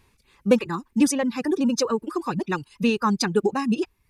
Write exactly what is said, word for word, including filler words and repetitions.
Bên cạnh đó, New Zealand hay các nước Liên minh châu Âu cũng không khỏi mất lòng vì còn chẳng được bộ ba Mỹ